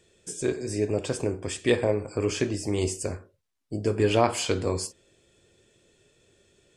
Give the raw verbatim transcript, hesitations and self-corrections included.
Wszyscy z jednoczesnym pośpiechem ruszyli z miejsca i dobieżawszy do